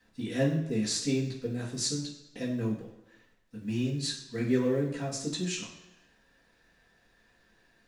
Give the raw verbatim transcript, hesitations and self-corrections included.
The end they esteemed beneficent and noble, the means regular and constitutional.